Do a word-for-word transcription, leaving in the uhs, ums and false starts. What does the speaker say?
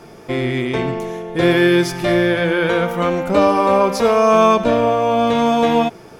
His gift from clouds above.